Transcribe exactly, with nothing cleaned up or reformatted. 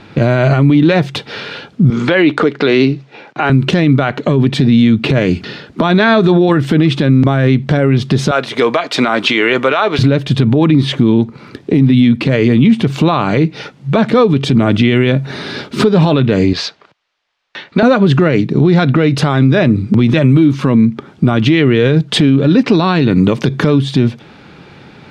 Uh, and we left very quickly and came back over to the U K. By now the war had finished and my parents decided to go back to Nigeria, but I was left at a boarding school in the U K and used to fly back over to Nigeria for the holidays. Now that was great. We had great time then. We then moved from Nigeria to a little island off the coast of